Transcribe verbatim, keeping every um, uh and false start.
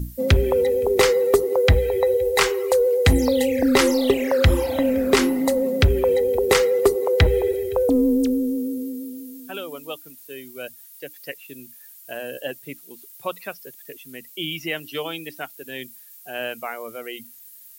Hello and welcome to uh, Debt Protection uh, People's podcast, Debt Protection Made Easy. I'm joined this afternoon uh, by our very